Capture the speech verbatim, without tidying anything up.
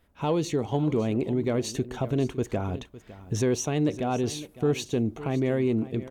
How is your home doing in regards to covenant with God? Is there a sign that God is first and primary and important?